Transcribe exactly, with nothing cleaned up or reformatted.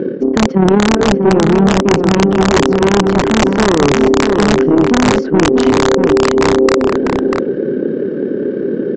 The tomato of the arena is making its way to consoles, including the Switch.